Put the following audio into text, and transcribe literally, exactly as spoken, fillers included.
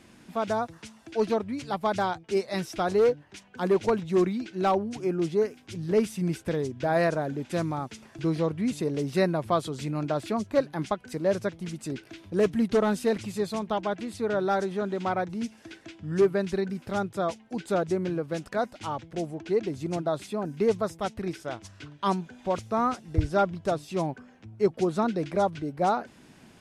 Fada. Aujourd'hui, la Fada est installée à l'école Diori, là où est logé les sinistrés. D'ailleurs, le thème d'aujourd'hui, c'est les jeunes face aux inondations. Quel impact sur leurs activités? Les pluies torrentielles qui se sont abattues sur la région de Maradi le vendredi trente août deux mille vingt-quatre a provoqué des inondations dévastatrices, emportant des habitations et causant des graves dégâts.